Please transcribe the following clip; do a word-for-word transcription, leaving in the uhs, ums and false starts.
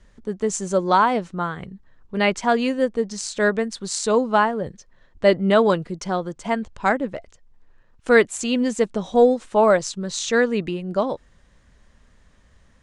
that this is a lie of mine when I tell you that the disturbance was so violent that no one could tell the tenth part of it, for it seemed as if the whole forest must surely be engulfed.